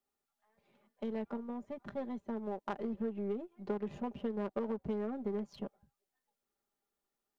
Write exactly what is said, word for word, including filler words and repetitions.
Elle a commencé très récemment à évoluer dans le championnat européen des nations.